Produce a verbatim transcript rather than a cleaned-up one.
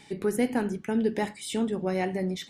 déposait un diplôme de percussion du Royal Danish